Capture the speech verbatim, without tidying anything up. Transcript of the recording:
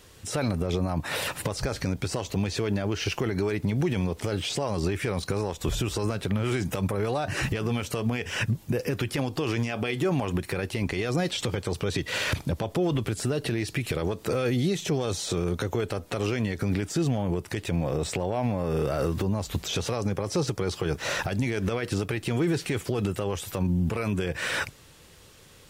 Специально даже нам в подсказке написал, что мы сегодня о высшей школе говорить не будем, но Наталья Вячеславовна за эфиром сказала, что всю сознательную жизнь там провела. Я думаю, что мы эту тему тоже не обойдем, может быть, коротенько. Я, знаете, что хотел спросить? По поводу председателя и спикера. Вот есть у вас какое-то отторжение к англицизму, вот к этим словам? У нас тут сейчас разные процессы происходят. Одни говорят, давайте запретим вывески, вплоть до того, что там бренды